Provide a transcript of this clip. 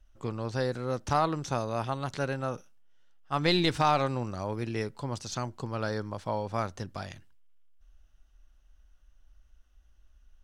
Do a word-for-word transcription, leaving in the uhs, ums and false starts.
og þeir eru að tala um það að hann ætlar að reyna að hann vilji fara núna og vilji komast að samkomulagi um að fá að fara til bæinn